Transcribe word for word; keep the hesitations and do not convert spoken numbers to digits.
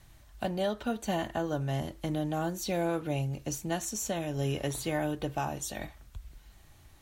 A nilpotent element in a non-zero ring is necessarily a zero divisor.